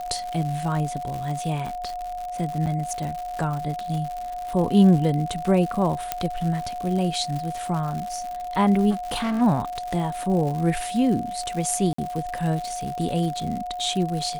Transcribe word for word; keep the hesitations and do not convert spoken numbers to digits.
not advisable as yet," said the minister guardedly, "for England to break off diplomatic relations with France, and we cannot therefore refuse to receive with courtesy the agent she wishes